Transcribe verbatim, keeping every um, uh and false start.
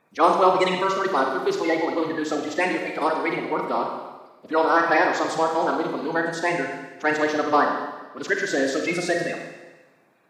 John twelve, beginning in verse thirty-five. If you're physically able and willing to do so, would you stand to your feet to honor the reading of the Word of God? If you're on an iPad or some smartphone, I'm reading from the New American Standard translation of the Bible, where the Scripture says, so Jesus said to them,